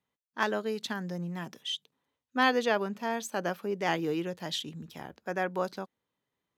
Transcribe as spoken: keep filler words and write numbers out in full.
علاقه چندانی نداشت. مرد جوانتر صدف‌های دریایی را تشریح می‌کرد و در باتلاق